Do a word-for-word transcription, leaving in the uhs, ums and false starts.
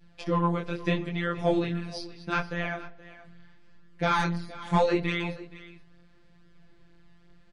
pure with a thin veneer of holiness, not there. God's holy days